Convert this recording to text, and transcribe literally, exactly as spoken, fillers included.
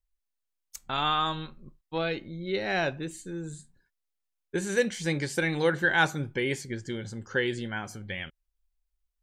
Um, but yeah, this is this is interesting considering Lord of Fear Aspen's basic is doing some crazy amounts of damage.